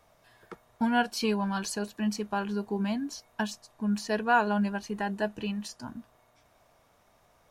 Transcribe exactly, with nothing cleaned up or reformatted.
Un arxiu amb els seus principals documents es conserva a la Universitat de Princeton.